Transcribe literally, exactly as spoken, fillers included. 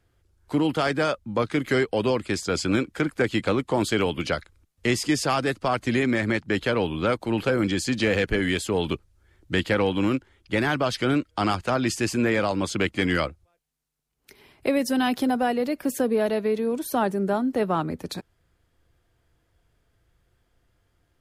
Kurultayda Bakırköy Oda Orkestrası'nın kırk dakikalık konseri olacak. Eski Saadet Partili Mehmet Bekaroğlu da kurultay öncesi C H P üyesi oldu. Bekaroğlu'nun genel başkanın anahtar listesinde yer alması bekleniyor. Evet, dönerken haberlere kısa bir ara veriyoruz, ardından devam edeceğiz.